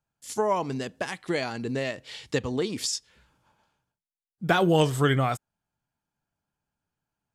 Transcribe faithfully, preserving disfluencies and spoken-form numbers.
from and their background and their their beliefs. That was really nice.